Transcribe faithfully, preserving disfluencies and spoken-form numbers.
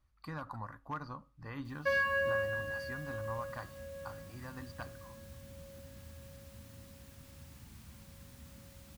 Queda como recuerdo de ellos la denominación de la nueva calle, Avenida del Talgo.